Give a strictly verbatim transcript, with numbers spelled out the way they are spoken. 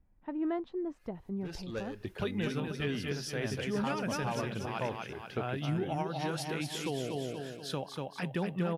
Have you mentioned this death in your this paper? Led to Platonism is going to say that you are not a sentient body. Uh, you are just a soul. So, so I don't know